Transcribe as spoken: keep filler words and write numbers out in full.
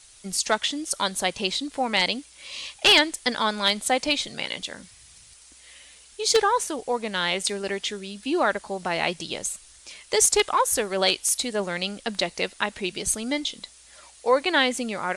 instructions on citation formatting, and an online citation manager. You should also organize your literature review article by ideas. This tip also relates to the learning objective I previously mentioned. Organizing your